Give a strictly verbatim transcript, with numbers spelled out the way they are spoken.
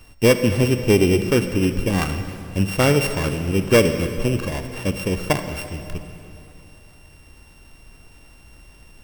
Dorothy hesitated at first to reply, and Cyrus Harding regretted that Pencroft had so thoughtlessly put